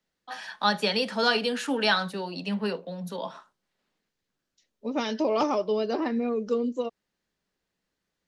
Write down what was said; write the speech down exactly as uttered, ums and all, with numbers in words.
啊，简历投到一定数量就一定会有工作。我反正投了好多，都还没有工作。